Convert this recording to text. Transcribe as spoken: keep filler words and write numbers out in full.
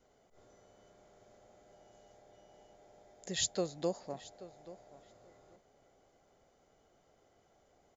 ты что сдохла